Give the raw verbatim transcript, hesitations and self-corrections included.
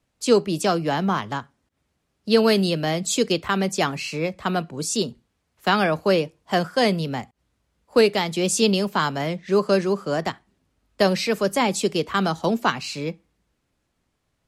就比较圆满了。因为你们去给他们讲时，他们不信，反而会很恨你们，会感觉心灵法门如何如何的。等师父再去给他们弘法时，